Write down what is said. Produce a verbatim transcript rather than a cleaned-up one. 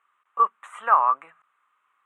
Uppslag.